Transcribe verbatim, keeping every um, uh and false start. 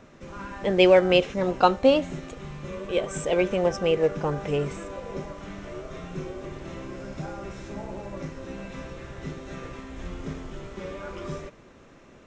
And they were made from gum paste? Yes, everything was made with gum paste.